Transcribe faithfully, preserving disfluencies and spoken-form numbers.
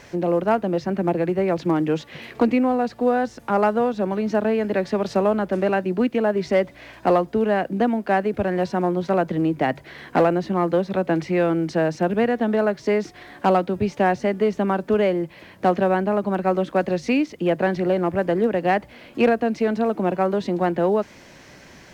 De l'Ordal, també Santa Margarida i els Monjos. Continuen les cues a l'A dos, a Molins de Rei, en direcció a Barcelona, també l'A divuit i l'A disset, a l'altura de Montcadi, per enllaçar amb el Nus de la Trinitat. A la Nacional dos, retencions a Cervera, també a l'accés a l'autopista A set des de Martorell. D'altra banda, a la comarcal dos quatre sis hi ha trànsit lent al Prat de Llobregat i retencions a la comarcal dos cinquanta-u.